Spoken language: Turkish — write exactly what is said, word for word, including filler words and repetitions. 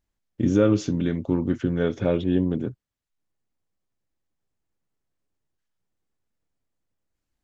İzler misin bilim kurgu filmleri tercihin midir?